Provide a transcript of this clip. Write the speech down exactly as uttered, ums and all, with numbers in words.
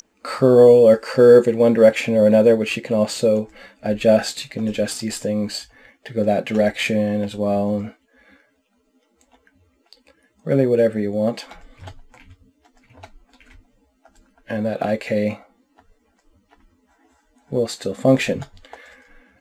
curl or curve in one direction or another, which you can also adjust. You can adjust these things to go that direction as well. Really whatever you want. And that I K will still function.